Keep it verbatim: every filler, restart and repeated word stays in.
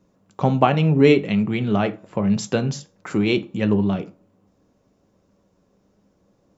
Combining red and green light, for instance, create yellow light.